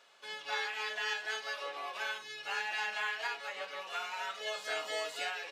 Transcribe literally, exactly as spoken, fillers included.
Para la lámpara uno va, para la lámpara y otro vamos a josear.